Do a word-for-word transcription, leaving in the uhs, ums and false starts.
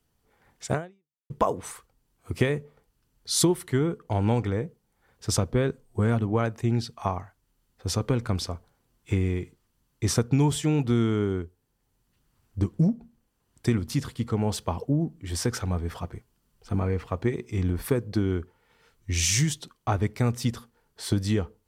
C'est un livre pas ouf, ok? Sauf que en anglais, ça s'appelle Where the Wild Things Are. Ça s'appelle comme ça. Et, et cette notion de, de où, tu sais, le titre qui commence par où, je sais que ça m'avait frappé. Ça m'avait frappé. Et le fait de juste, avec un titre, se dire